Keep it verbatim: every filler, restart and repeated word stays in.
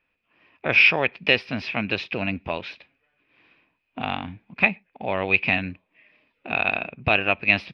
a short distance from this tuning post. Uh, okay, or we can uh, butt it up against the